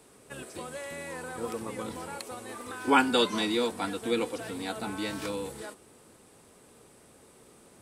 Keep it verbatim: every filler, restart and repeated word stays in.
Cuando me dio, cuando tuve la oportunidad también, yo